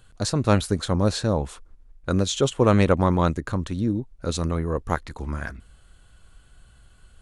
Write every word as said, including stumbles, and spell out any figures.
I sometimes think so myself, and that's just what I made up my mind to come to you, as I know you're a practical man.